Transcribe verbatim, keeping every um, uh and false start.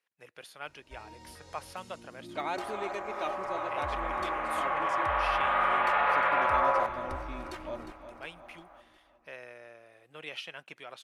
nel personaggio di Alex, passando attraverso car को लेकर के काफी ज्यादा पैशनेट है, ma in più eh, non riesce neanche più alla